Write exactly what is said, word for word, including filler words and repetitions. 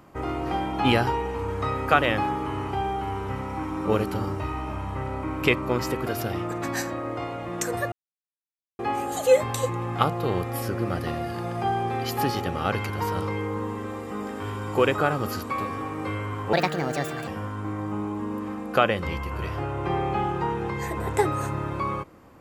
いや、カレン、俺と結婚してください。後を継ぐまで執事でもあるけどさ、これからもずっと俺だけのお嬢様でカレンでいてくれ。あなたも